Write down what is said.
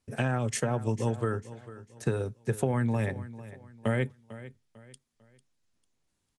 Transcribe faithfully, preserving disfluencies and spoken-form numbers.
Al traveled over to the foreign land, right?